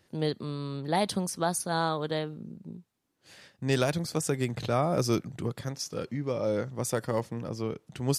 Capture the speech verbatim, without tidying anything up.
mit dem Leitungswasser oder? Nee, Leitungswasser ging klar. Also du kannst da überall Wasser kaufen. Also du musst